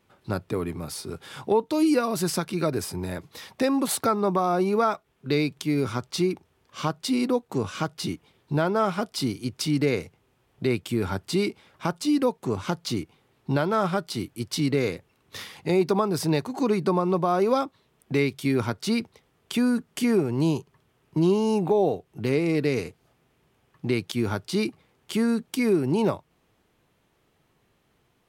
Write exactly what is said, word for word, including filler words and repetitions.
なっております。お問い合わせ先がですね、天物館の場合は ゼロきゅうはち はちろくはち ななはちいちゼロ ゼロきゅうはち はちろくはち ななはちいちゼロ、えー、糸満ですね。くくる糸満の場合はゼロきゅうはち きゅうきゅうに にごゼロゼロ ゼロきゅうはち きゅうきゅうにの